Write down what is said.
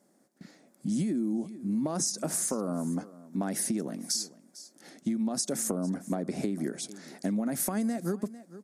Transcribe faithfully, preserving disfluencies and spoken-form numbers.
You must affirm my feelings. You must affirm my behaviors. And when I find that group of